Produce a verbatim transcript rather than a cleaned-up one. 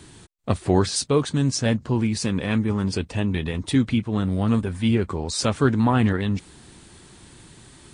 A force spokesman said police and ambulance attended and two people in one of the vehicles suffered minor injuries.